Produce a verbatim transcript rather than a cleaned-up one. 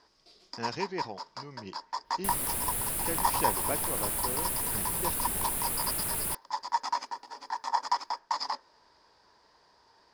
Un révérend nommé Élie qualifia le bateau à vapeur d'un libertinage.